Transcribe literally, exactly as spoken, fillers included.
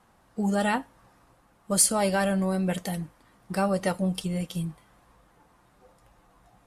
Udara osoa igaro nuen bertan, gau eta egun kideekin.